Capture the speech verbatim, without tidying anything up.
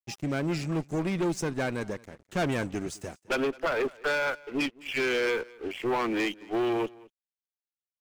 نیشتیمانی ژن و کوڵی لەو سەردانە دەکەن کامیان دروستە؟ بەڵێ تا ئێستا هیچ ژوانێک بۆ